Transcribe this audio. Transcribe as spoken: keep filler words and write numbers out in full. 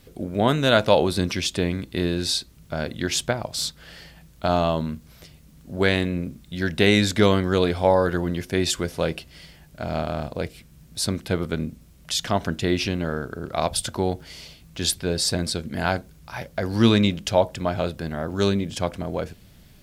One that I thought was interesting is uh, your spouse. Um, when your day's going really hard, or when you're faced with like uh, like some type of an just confrontation or, or obstacle, just the sense of, man, I, I, I really need to talk to my husband, or I really need to talk to my wife.